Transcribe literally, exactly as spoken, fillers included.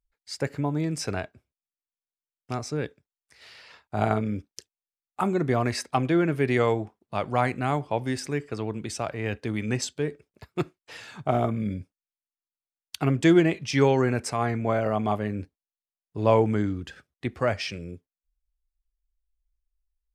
Stick them on the internet. That's it. Um, I'm going to be honest, I'm doing a video like right now, obviously, because I wouldn't be sat here doing this bit. um, and I'm doing it during a time where I'm having low mood, depression,